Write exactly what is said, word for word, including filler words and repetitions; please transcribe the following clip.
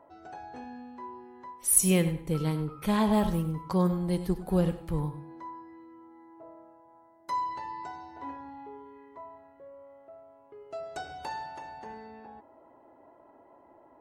Siéntela en cada rincón de tu cuerpo.